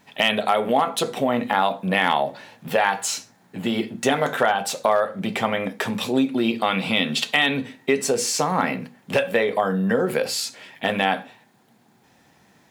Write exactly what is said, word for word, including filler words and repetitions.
And I want to point out now that the Democrats are becoming completely unhinged. And it's a sign that they are nervous and that